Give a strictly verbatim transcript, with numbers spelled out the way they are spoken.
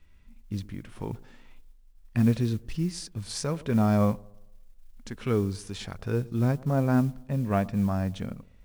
is beautiful. And it is a piece of self-denial to close the shutter, light my lamp, and write in my journal.